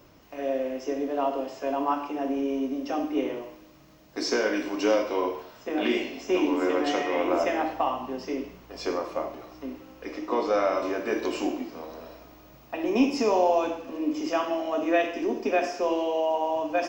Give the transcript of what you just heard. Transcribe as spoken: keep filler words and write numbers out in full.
eh, si è rivelato essere la macchina di, di Giampiero. Che si era rifugiato insieme, lì, sì, dopo aver lasciato la insieme a Fabio, sì. Insieme a Fabio? Sì. E che cosa vi ha detto subito? All'inizio ci siamo diretti tutti verso, verso